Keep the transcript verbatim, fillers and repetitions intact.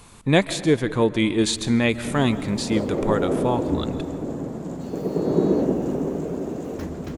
Next difficulty is to make Frank conceive the part of Falkland.